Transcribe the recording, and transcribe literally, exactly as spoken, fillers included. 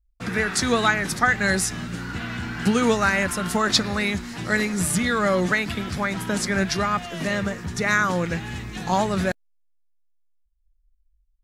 Their two alliance partners, Blue Alliance, unfortunately, earning zero ranking points. That's going to drop them down, all of them.